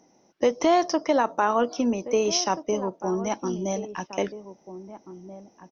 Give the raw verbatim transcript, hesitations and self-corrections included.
Peut-être que la parole qui m'était échappée répondait en elle à quelque